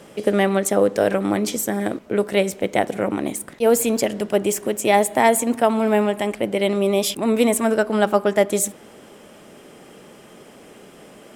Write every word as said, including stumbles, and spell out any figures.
și cât mai mulți autori români și să lucrez pe teatru românesc. Eu, sincer, după discuția asta, simt că am mult mai multă încredere în mine și îmi vine să mă duc acum la facultate și să